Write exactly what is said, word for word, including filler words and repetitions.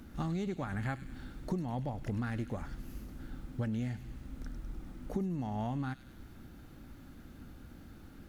เอางี้ดีกว่านะครับคุณหมอบอกผมมาดีกว่าวันนี้คุณหมอมา